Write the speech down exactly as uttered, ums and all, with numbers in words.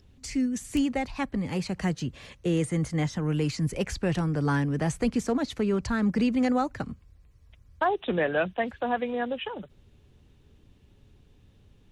to see that happen. Aisha Kaji is international relations expert on the line with us. Thank you so much for your time. Good evening and welcome. Hi, Jamila. Thanks for having me on the show.